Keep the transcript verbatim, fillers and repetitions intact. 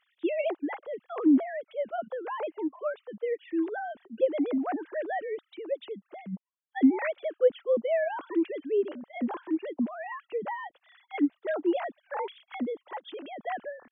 Curious Meth's own narrative of the rise and course of their true love, given in one of her letters to Richardson. A narrative which will bear a hundred readings and a hundred more after that, and still be as fresh and as touching as ever.